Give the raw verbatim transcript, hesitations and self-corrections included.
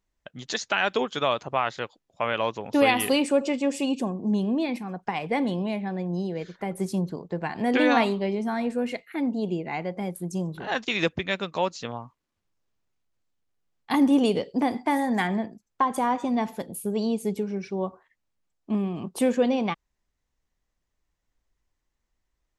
你这是大家都知道他爸是华为老总，对啊，所以说这就是一种明面上的摆在明面上的，你以为的带资进组，对吧？那另外一个就相当于说是暗地里来的带资进组。暗地里的不应该更高级吗？暗地里的，但但那男的，大家现在粉丝的意思就是说，嗯，就是说那男。